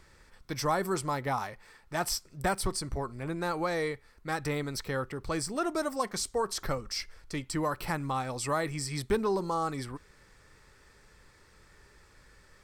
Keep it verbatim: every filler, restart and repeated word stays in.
The driver's my guy. That's that's what's important. And in that way, Matt Damon's character plays a little bit of like a sports coach to, to our Ken Miles, right? He's he's been to Le Mans. He's